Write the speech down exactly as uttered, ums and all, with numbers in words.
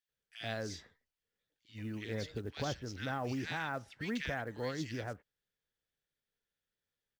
as you answer the questions. Now, we have three categories. You have